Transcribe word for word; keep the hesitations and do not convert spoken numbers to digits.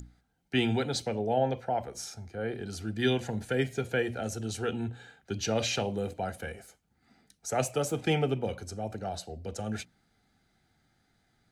being witnessed by the law and the prophets. Okay, it is revealed from faith to faith, as it is written, the just shall live by faith. So that's, that's the theme of the book. It's about the gospel. But to understand